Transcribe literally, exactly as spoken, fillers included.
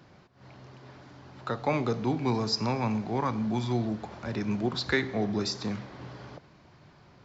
в каком году был основан город бузулук оренбургской области